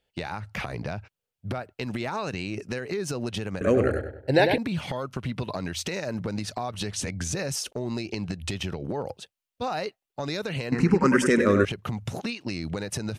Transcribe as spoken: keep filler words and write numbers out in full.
Yeah, kinda. But in reality, there is a legitimate owner. And that and can be hard for people to understand when these objects exist only in the digital world. But on the other hand, people, people understand ownership completely when it's in the